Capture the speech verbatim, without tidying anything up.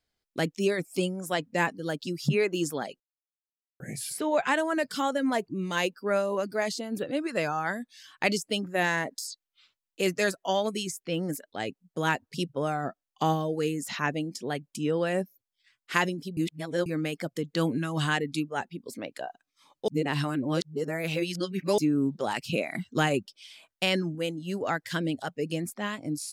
Like there are things like that that like you hear these like so I don't want to call them like microaggressions, but maybe they are. I just think that is there's all these things that like Black people are always having to like deal with, having people get little your makeup that don't know how to do Black people's makeup, or they not how their hair people do Black hair, like. And when you are coming up against that in